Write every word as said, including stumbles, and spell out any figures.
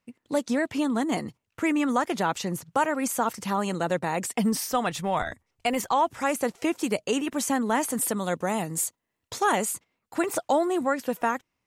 like European linen, premium luggage options, buttery soft Italian leather bags, and so much more. And is all priced at fifty to eighty percent less than similar brands. Plus, Quince only works with factories.